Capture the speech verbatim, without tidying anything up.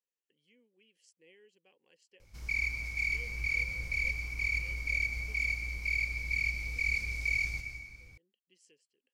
You weave snares about my step. And desisted.